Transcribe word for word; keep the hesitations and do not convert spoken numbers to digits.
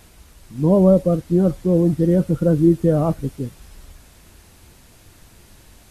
Новое партнерство в интересах развития Африки.